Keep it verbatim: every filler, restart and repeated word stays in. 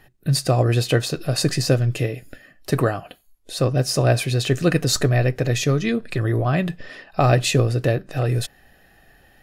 install resistor of sixty-seven K to ground. So that's the last resistor. If you look at the schematic that I showed you, you can rewind. Uh, it shows that that value is